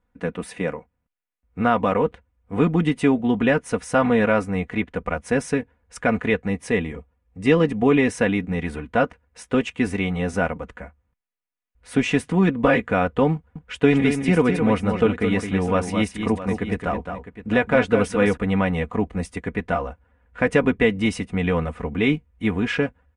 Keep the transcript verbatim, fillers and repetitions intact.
эту сферу. Наоборот, вы будете углубляться в самые разные криптопроцессы с конкретной целью – делать более солидный результат с точки зрения заработка. Существует байка о том, что инвестировать можно только если у вас есть крупный капитал. Для каждого свое понимание крупности капитала. Хотя бы пять-десять миллионов рублей и выше